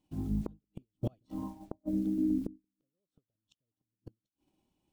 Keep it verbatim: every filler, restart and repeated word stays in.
and he is white.